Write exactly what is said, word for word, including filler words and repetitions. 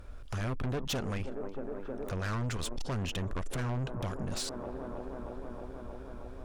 I opened it gently. The lounge was plunged in profound darkness.